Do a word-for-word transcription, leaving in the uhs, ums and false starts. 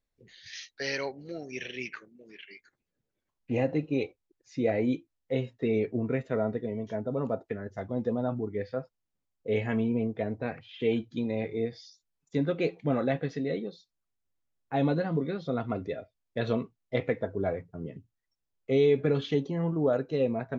pero muy rico, muy rico. Fíjate que si hay este, un restaurante que a mí me encanta, bueno, para finalizar con el tema de las hamburguesas, es a mí me encanta Shaking, e- es, siento que, bueno, la especialidad de ellos, además de las hamburguesas, son las malteadas, que son espectaculares también. Eh, pero Shaking es un lugar que además